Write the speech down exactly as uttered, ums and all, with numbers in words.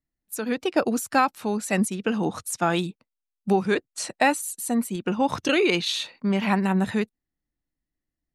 Zur heutigen Ausgabe von Sensibel hoch zwei, wo heute ein Sensibel hoch drei ist. Wir haben nämlich heute